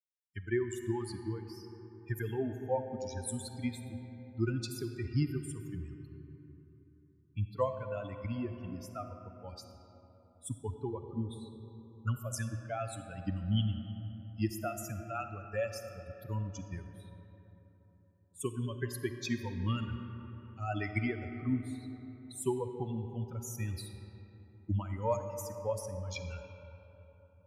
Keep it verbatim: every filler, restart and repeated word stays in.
Hebreus doze, dois revelou o foco de Jesus Cristo durante seu terrível sofrimento. Em troca da alegria que lhe estava proposta, suportou a cruz, não fazendo caso da ignomínia, e está assentado à destra do trono de Deus. Sob uma perspectiva humana, a alegria da cruz soa como um contrassenso, o maior que se possa imaginar.